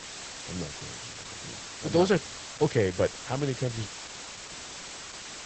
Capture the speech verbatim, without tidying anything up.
I'm not crazy. But those are okay. But how many countries